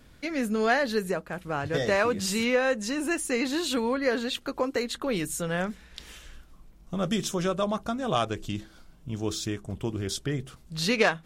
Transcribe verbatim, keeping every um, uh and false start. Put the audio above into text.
Não é, Gesiel Carvalho? É Até isso. O dia dezesseis de julho, e a gente fica contente com isso, né? Ana Bitts, vou já dar uma canelada aqui em você, com todo respeito. Diga!